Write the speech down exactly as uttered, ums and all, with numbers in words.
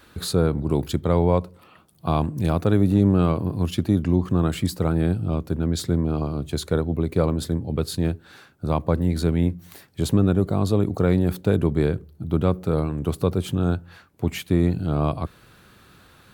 jak se budou připravovat. A já tady vidím určitý dluh na naší straně, a teď nemyslím České republiky, ale myslím obecně západních zemí, že jsme nedokázali Ukrajině v té době dodat dostatečné počty a